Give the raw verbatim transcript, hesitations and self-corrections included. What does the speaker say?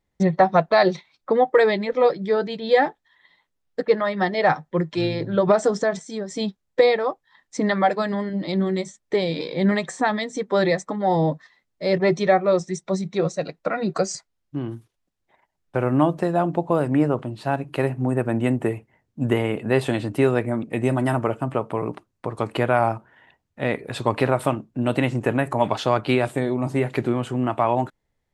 Está fatal. ¿Cómo prevenirlo? Yo diría que no hay manera, porque lo vas a usar sí o sí, pero sin embargo en un, en un, este, en un examen sí podrías como eh, retirar los dispositivos electrónicos. Mm. Pero ¿no te da un poco de miedo pensar que eres muy dependiente de, de eso, en el sentido de que el día de mañana, por ejemplo, por, por cualquiera, eh, eso, cualquier razón, no tienes internet, como pasó aquí hace unos días que tuvimos un apagón